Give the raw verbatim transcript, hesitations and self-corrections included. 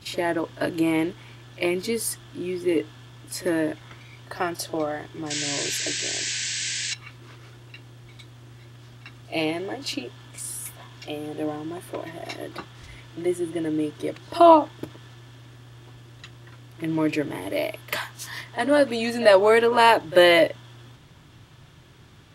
shadow again and just use it to contour my nose again. And my cheeks. And around my forehead. This is gonna make it pop. And more dramatic. I know I've been using that word a lot, but